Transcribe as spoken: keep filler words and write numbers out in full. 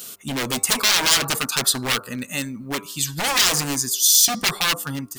you know, they take on a lot of different types of work. And, and what he's realizing is it's super hard for him to